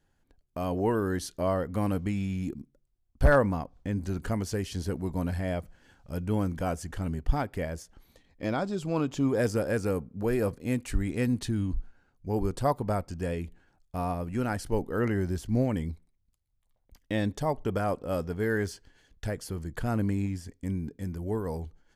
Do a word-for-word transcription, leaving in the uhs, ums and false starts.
uh, words are going to be paramount into the conversations that we're going to have uh, during God's Economy podcast. And I just wanted to, as a as a way of entry into what we'll talk about today, uh, you and I spoke earlier this morning and talked about uh, the various types of economies in, in the world